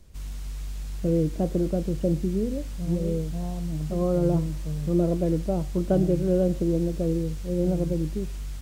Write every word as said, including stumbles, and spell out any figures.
Pas le quatre cent figures. Oh là là, je ne me rappelle pas. Pourtant, je ne me rappelle pas. Je ne me rappelle plus.